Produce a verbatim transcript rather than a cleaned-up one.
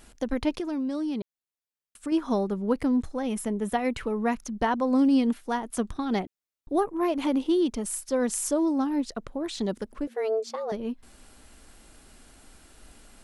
The particular millionaire freehold of Wickham Place and desired to erect Babylonian flats upon it. What right had he to stir so large a portion of the quivering jelly?